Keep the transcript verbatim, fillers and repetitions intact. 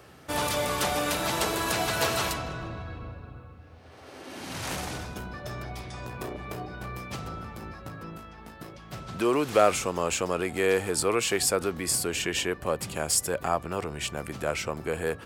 درود بر شما. شماره هزار و ششصد و بیست و شش پادکست ابنا رو میشنوید در شامگاه